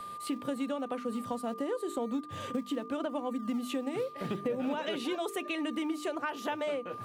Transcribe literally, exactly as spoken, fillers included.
Si le président n'a pas choisi France Inter, c'est sans doute qu'il a peur d'avoir envie de démissionner. Et au moins, Régine, on sait qu'elle ne démissionnera jamais.